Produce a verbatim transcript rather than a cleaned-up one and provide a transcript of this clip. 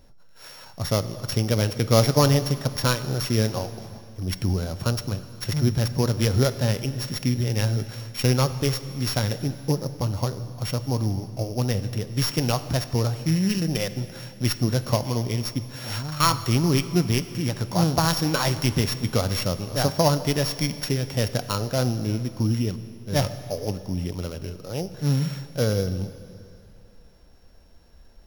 Og, så, og tænker, hvad han skal gøre. Så går han hen til kaptajnen og siger, nå, hvis du er franskmand, så skal vi passe på dig. Vi har hørt, der er engelske skibe i nærheden. Så er det nok bedst, at vi sejler ind under Bornholm, og så må du overnatte der. Vi skal nok passe på dig hele natten, hvis nu der kommer nogle engelskib. Ah, det er nu ikke nødvendigt. Jeg kan godt mm. bare sige, nej, det er bedst, vi gør det sådan. Og ja. Så får han det der skib til at kaste ankeren nede ved Gudhjem. Eller ja. over ved Gudhjem, eller hvad det hedder. Ikke? Mm. Øhm,